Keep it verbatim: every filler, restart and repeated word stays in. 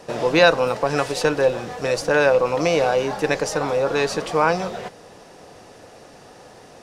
El gobierno, en la página oficial del Ministerio de Agronomía, ahí tiene que ser mayor de dieciocho años